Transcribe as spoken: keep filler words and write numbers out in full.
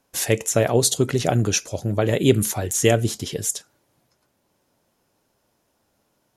Effekt sei ausdrücklich angesprochen, weil er ebenfalls sehr wichtig ist.